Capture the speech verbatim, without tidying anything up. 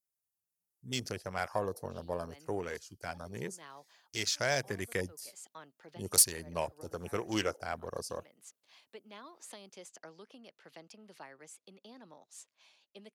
mint hogyha már hallott volna valamit róla, és utána néz, és ha eltelik egy, mondjuk azt, hogy egy nap, tehát amikor újra táborozol.